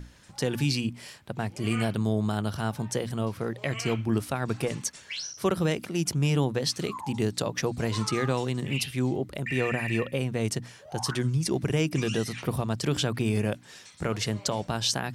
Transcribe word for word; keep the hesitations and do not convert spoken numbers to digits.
Televisie. Dat maakt Linda de Mol maandagavond tegenover R T L Boulevard bekend. Vorige week liet Merel Westrik, die de talkshow presenteerde, al in een interview op N P O Radio één weten dat ze er niet op rekende dat het programma terug zou keren. Producent Talpa staakte